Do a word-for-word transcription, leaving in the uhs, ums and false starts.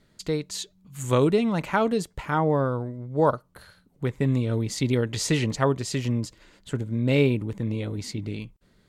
states voting? Like, how does power work within the O E C D, or decisions? How are decisions sort of made within the O E C D?